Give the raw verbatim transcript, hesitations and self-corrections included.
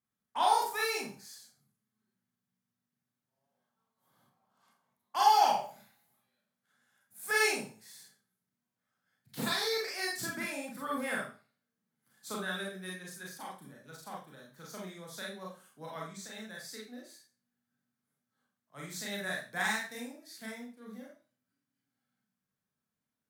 All things. All things came into being through him. So now let's, let's talk through that. Let's talk through that. Because some of you are going to say, well, well, are you saying that sickness? Are you saying that bad things came through him?